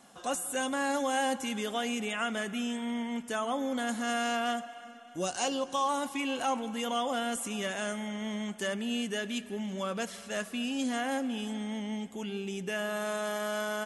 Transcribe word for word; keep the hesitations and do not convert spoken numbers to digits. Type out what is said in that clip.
السماوات بغير عمد ترونها وألقى في الأرض رواسي أن تميد بكم وبث فيها من كل دابة